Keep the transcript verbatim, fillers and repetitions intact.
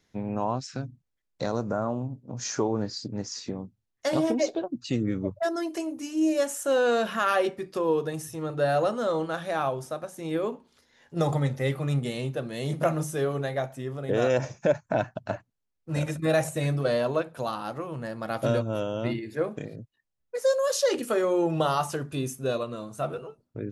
Nossa, ela dá um, um show nesse, nesse filme. É um filme É, super antigo. eu não entendi essa hype toda em cima dela, não, na real, sabe assim, eu não comentei com ninguém também, pra não ser o negativo nem nada, É. nem desmerecendo ela, claro, né, maravilhosa, Aham. incrível, Sim. mas eu não achei que foi o masterpiece dela, não, sabe, eu não,